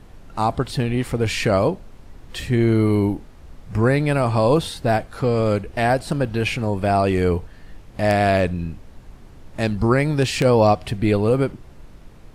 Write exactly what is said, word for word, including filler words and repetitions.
opportunity for the show to bring in a host that could add some additional value and and bring the show up to be a little bit